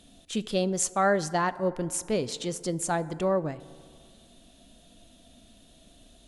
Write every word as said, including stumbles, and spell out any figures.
She came as far as that open space just inside the doorway.